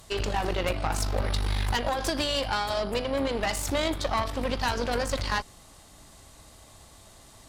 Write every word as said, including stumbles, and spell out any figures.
to have a direct passport. And also the uh, minimum investment of two hundred fifty thousand dollars that has